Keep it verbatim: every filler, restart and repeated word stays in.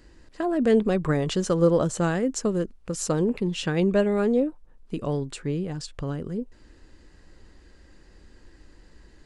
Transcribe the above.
Shall I bend my branches a little aside so that the sun can shine better on you?" the old tree asked politely.